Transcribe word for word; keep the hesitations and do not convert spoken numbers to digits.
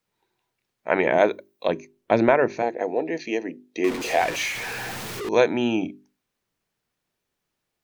I mean, as like as a matter of fact, I wonder if he ever did catch. Let me